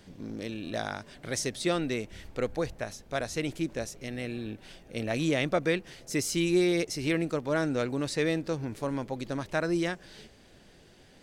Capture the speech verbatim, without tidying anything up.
la recepción de propuestas para ser inscritas en, el, en la guía en papel, se, sigue, se siguieron incorporando algunos eventos en forma un poquito más tardía.